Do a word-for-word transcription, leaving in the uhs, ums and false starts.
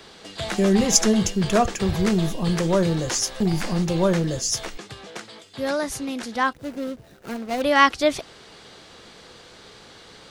You're listening to Doctor Groove on the wireless. Groove on the wireless. You're listening to Doctor Groove on Radioactive